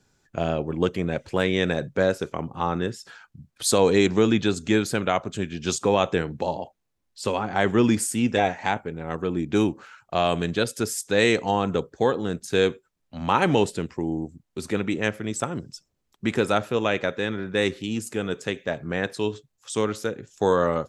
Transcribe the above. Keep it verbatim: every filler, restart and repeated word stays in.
Uh, we're looking at play-in at best, if I'm honest. So it really just gives him the opportunity to just go out there and ball. So I, I really see that happen, and I really do. Um, and just to stay on the Portland tip, my most improved was going to be Anthony Simons, because I feel like at the end of the day, he's going to take that mantle sort of set for uh,